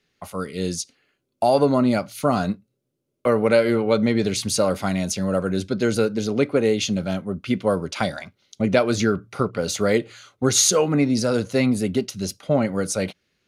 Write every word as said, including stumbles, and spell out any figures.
offer is all the money up front, or whatever, well, maybe there's some seller financing or whatever it is, but there's a, there's a liquidation event where people are retiring. Like that was your purpose, right? Where so many of these other things, they get to this point where it's like,